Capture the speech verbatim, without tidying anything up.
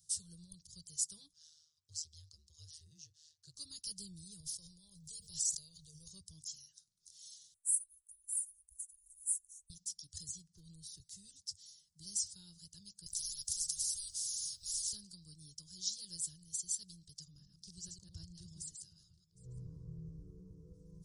sur le monde protestant, aussi bien comme refuge que comme académie en formant des pasteurs de l'Europe entière. Qui préside pour nous ce culte, Blaise Favre est à mes côtés à la prise de son, Marie-Jeanne Gamboni est en régie à Lausanne et c'est Sabine Petermann qui vous accompagne durant cette heure.